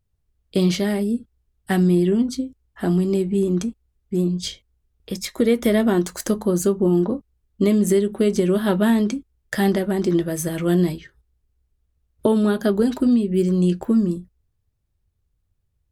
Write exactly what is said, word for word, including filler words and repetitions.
enjaahi, ameerungi hamwe n'ebindi bingi. Ekikureetera abantu kutokooza obwongo n'emize erikwegyerwa aha bandi kandi abandi nibazaarwa nayo. Omu mwaka gw'enkumi ibiri niikumi